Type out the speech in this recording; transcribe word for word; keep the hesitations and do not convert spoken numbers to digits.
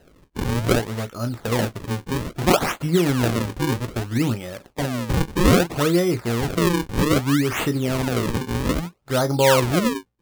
but it was like unfair because you're stealing that idea, just reviewing it. And like, oh yeah, so let's review your shitty anime. Dragon Ball Z,